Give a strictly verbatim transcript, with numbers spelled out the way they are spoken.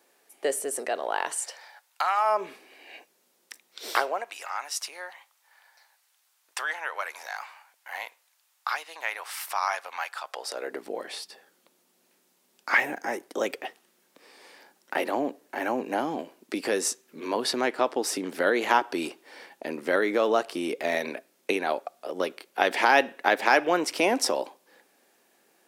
this isn't going to last? Um, I want to be honest here. three hundred weddings now, right? I think I know five of my couples that are divorced. I, I like, I don't, I don't know, because most of my couples seem very happy and very go lucky, and you know, like I've had, I've had ones cancel.